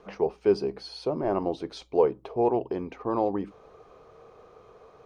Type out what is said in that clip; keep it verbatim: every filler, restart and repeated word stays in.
In actual physics, some animals exploit total internal reflection